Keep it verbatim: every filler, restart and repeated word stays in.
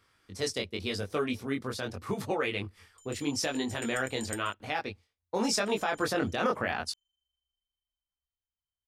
statistic that he has a thirty-three percent approval rating, which means seven in ten Americans are not happy. Only seventy-five percent of Democrats